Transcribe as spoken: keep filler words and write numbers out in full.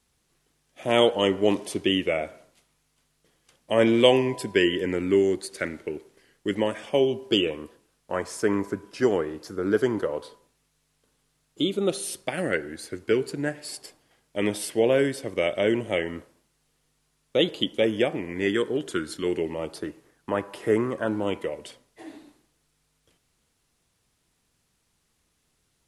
How I want to be there. I long to be in the Lord's temple. With my whole being, I sing for joy to the living God. Even the sparrows have built a nest, and the swallows have their own home. They keep their young near your altars, Lord Almighty, my King and my God.